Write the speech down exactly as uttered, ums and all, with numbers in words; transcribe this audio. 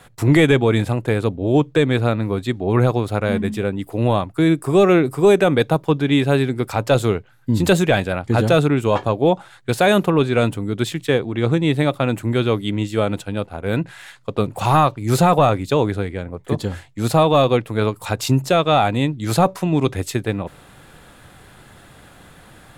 붕괴돼 버린 상태에서 뭐 때문에 사는 거지, 뭘 하고 살아야 음. 되지라는 이 공허함. 그 그거를 그거에 대한 메타포들이 사실은 그 가짜 술, 음. 진짜 술이 아니잖아. 그죠? 가짜 술을 조합하고 그 사이언톨로지라는 종교도 실제 우리가 흔히 생각하는 종교적 이미지와는 전혀 다른 어떤 과학, 유사과학이죠. 여기서 얘기하는 것도 그죠. 유사과학을 통해서 진짜가 아닌 유사품으로 대체되는.